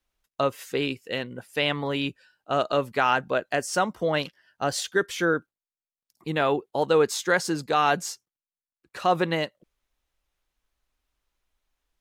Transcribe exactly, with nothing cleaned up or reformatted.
of faith and the family uh, of God. But at some point, uh, Scripture, you know, although it stresses God's covenant